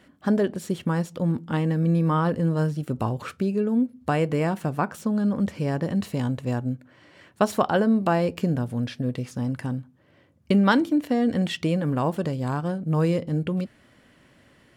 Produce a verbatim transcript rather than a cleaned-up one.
handelt es sich meist um eine minimalinvasive Bauchspiegelung, bei der Verwachsungen und Herde entfernt werden, was vor allem bei Kinderwunsch nötig sein kann. In manchen Fällen entstehen im Laufe der Jahre neue Endometrien.